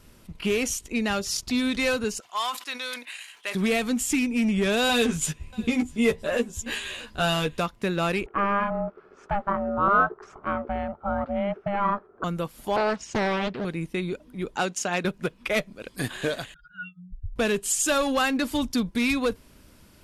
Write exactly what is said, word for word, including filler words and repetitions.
guest in our studio this afternoon that we haven't seen in years. in years. Uh, Doctor Laurie. Um, Stefan Marks, and then Orethea. On the far side, Orethea, you, you outside of the camera. But it's so wonderful to be with